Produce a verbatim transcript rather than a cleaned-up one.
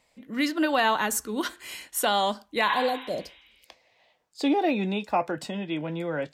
reasonably well at school. So yeah, I like that. So you had a unique opportunity when you were a